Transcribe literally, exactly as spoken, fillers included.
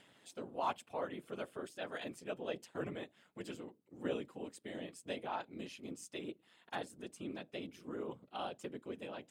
just their watch party for their first ever N C double A tournament, which is a really cool experience. They got Michigan State as the team that they drew. Uh, typically, they like